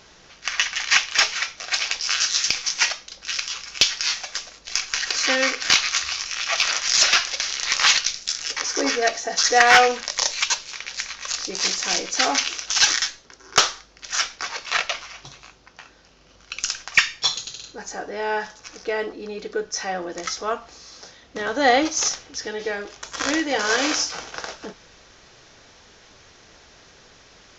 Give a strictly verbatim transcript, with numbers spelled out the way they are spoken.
So squeeze the excess down so you can tie it off. Let out the air. Again, you need a good tail with this one. Now this is going to go through the eyes.